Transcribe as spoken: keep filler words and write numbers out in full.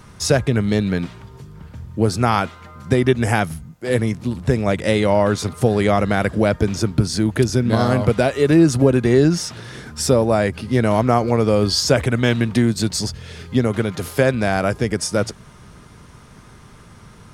Second Amendment was not, they didn't have anything like A Rs and fully automatic weapons and bazookas in no. mind, but that it is what it is. So, like, you know, I'm not one of those Second Amendment dudes that's, you know, going to defend that. I think it's that's